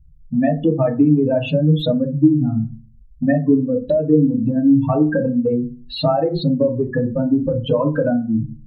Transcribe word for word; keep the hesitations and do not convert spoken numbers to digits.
ਮੈਂ ਤੁਹਾਡੀ ਨਿਰਾਸ਼ਾ ਨੂੰ ਸਮਝਦੀ ਹਾਂ। ਮੈਂ ਗੁਣਵੱਤਾ ਦੇ ਮੁੱਦਿਆਂ ਨੂੰ ਹੱਲ ਕਰਨ ਲਈ ਸਾਰੇ ਸੰਭਵ ਵਿਕਲਪਾਂ ਦੀ ਪੜਚੋਲ ਕਰਾਂਗੀ।